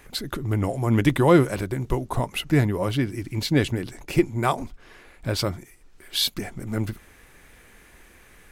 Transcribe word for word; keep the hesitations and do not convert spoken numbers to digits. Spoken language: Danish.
med Norman, men det gjorde jo, at da den bog kom, så blev han jo også et, et internationalt kendt navn. Altså, man,